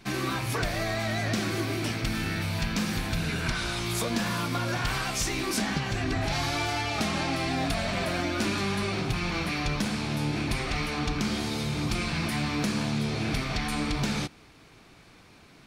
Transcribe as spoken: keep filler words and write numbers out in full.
my friend. For now my life seems at an end.